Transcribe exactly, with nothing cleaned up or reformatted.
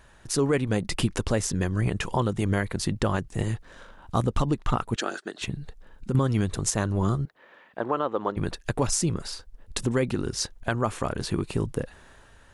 It's already made to keep the place in memory and to honour the Americans who died there are the public park which I have mentioned, the monument on San Juan, and one other monument at Guasimas, to the regulars and Rough Riders who were killed there.